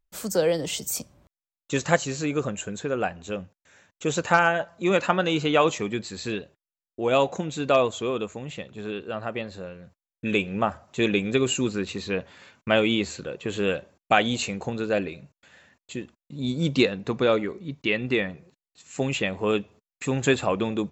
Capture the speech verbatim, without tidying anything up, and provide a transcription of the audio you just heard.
负责任的事情。就是它其实是一个很纯粹的懒政，就是它因为他们的一些要求就只是我要控制到所有的风险，就是让它变成零嘛，就是零这个数字其实蛮有意思的，就是把疫情控制在零，就一一点都不要有一点点风险和风吹草动都